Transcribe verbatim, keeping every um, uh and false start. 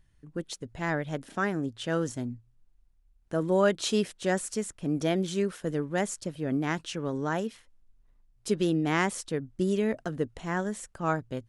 which the parrot had finally chosen. The Lord Chief Justice condemns you for the rest of your natural life to be master beater of the palace carpet.